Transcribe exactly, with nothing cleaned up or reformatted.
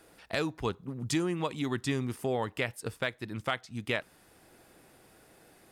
output. Doing what you were doing before gets affected. In fact, you get